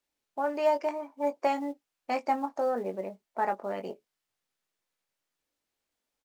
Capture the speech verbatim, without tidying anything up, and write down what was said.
Un día que estén, estemos todos libres para poder ir.